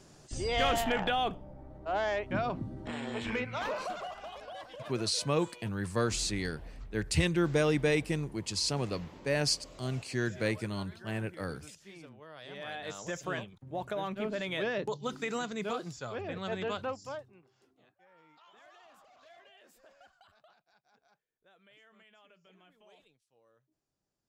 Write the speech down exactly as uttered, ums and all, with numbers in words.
Yeah. Go, Snoop Dogg. All right, go. What you mean? With a smoke and reverse sear. Their tender belly bacon, which is some of the best uncured bacon on planet Earth. Yeah, it's different. Walk along, keep hitting it. Well, look, they don't have any buttons, though. They don't have any buttons. No buttons. That may or may not have been my fault.